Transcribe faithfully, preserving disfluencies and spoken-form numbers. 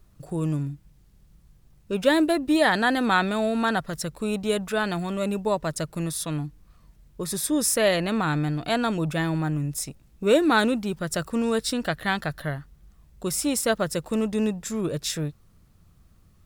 kuo no mu. Odwan ba bi a na ne maame nwoma na pataku yi de adura ne ho no ani bɔ pataku no so no, osusuw sɛ ne maame no ɛnam odwan nwoma no nti. Wei maa no di pataku no akyi nkakra nkakra, kosii sɛ pataku no de no duru akyiri.